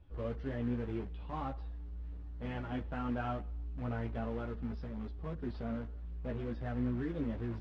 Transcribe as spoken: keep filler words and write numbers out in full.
poetry. I knew that he had taught, and I found out when I got a letter from the Saint Louis Poetry Center that he was having a reading at his